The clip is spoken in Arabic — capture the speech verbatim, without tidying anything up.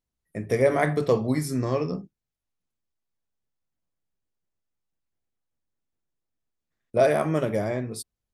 انت جاي معاك بتبويظ النهارده؟ لا يا عم انا جعان بس.